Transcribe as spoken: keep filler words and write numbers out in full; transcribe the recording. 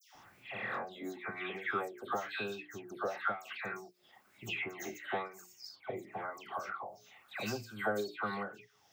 and you can manipulate the brushes, move the brush options, you can explain space around the particle. And this is very similar